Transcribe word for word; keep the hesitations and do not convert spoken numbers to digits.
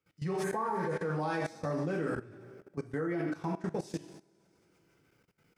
you'll find that their lives are littered with very uncomfortable situations